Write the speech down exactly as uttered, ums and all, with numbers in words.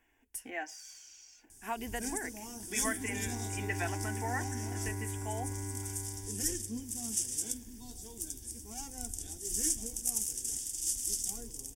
Yes. How did that work? We worked in, in development work, as it is called.